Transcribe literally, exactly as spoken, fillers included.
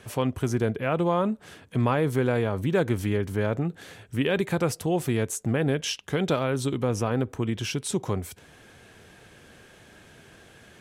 von Präsident Erdogan. Im Mai will er ja wiedergewählt werden. Wie er die Katastrophe jetzt managt, könnte also über seine politische Zukunft